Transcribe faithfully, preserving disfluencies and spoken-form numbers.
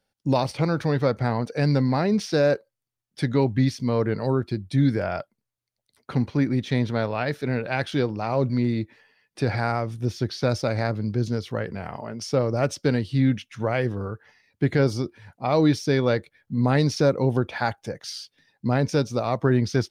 lost one hundred twenty-five pounds, and the mindset to go beast mode in order to do that completely changed my life. And it actually allowed me to have the success I have in business right now. And so that's been a huge driver, because I always say, like, mindset over tactics. Mindset's the operating system